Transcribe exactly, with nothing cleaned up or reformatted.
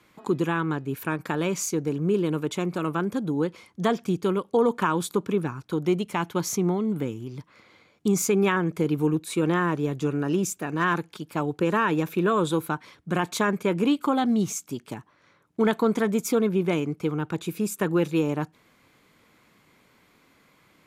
Dramma di Francalessio del millenovecentonovantadue dal titolo Olocausto privato, dedicato a Simone Weil. Insegnante, rivoluzionaria, giornalista, anarchica, operaia, filosofa, bracciante agricola, mistica. Una contraddizione vivente, una pacifista guerriera.